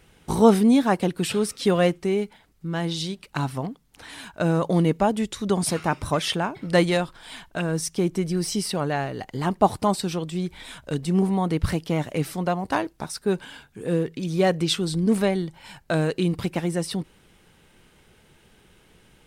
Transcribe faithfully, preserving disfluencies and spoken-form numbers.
revenir à quelque chose qui aurait été magique avant. Euh, on n'est pas du tout dans cette approche-là. D'ailleurs, euh, ce qui a été dit aussi sur la, la, l'importance aujourd'hui euh, du mouvement des précaires est fondamental parce que euh, il y a des choses nouvelles euh, et une précarisation